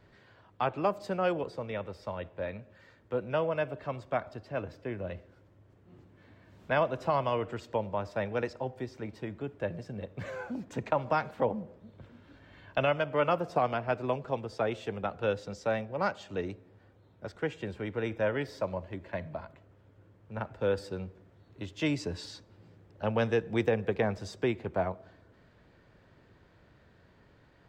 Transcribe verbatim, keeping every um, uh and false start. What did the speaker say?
I'd love to know what's on the other side, Ben, but no one ever comes back to tell us, do they? Now, at the time, I would respond by saying, well, it's obviously too good then, isn't it, to come back from? And I remember another time I had a long conversation with that person saying, well, actually, as Christians, we believe there is someone who came back, and that person is Jesus. And when the, we then began to speak about